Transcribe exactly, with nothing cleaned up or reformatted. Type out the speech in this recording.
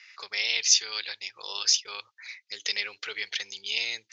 comercio, los negocios, el tener un propio emprendimiento.